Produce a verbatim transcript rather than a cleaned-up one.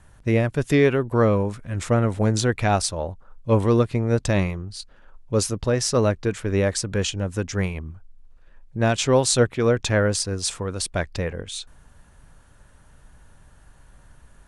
The amphitheater grove in front of Windsor Castle, overlooking the Thames, was the place selected for the exhibition of the Dream. Natural circular terraces for the spectators.